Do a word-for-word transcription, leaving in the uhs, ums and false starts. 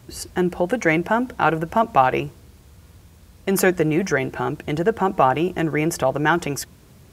and pull the drain pump out of the pump body. Insert the new drain pump into the pump body and reinstall the mounting screw.